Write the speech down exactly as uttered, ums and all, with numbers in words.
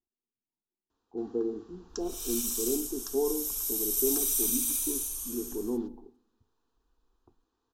Conferencista en diferentes foros sobre temas políticos y económicos.